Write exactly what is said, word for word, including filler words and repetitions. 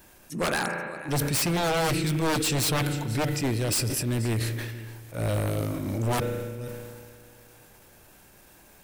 Zbora. Raspisivanje ovih izbora će svakako biti, ja sad se ne bih